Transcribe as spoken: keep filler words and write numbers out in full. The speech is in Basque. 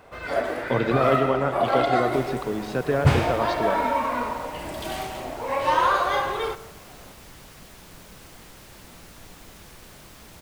Ordenagailu bana ikasle bakoitzeko izatea eta gastua.